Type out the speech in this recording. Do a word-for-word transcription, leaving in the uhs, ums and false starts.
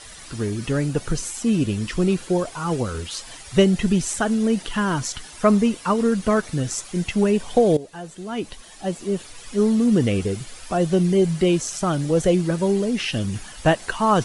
through during the preceding twenty-four hours, then to be suddenly cast from the outer darkness into a hole as light as if illuminated by the midday sun was a revelation that caused